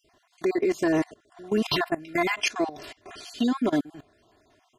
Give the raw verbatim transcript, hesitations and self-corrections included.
there is a, we have a natural human